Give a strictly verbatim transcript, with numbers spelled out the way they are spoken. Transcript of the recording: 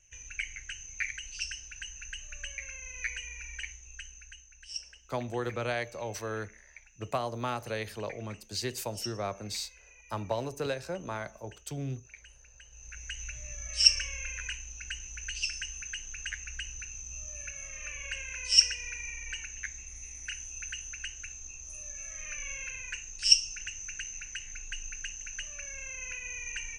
kan worden bereikt over bepaalde maatregelen om het bezit van vuurwapens aan banden te leggen. Maar ook toen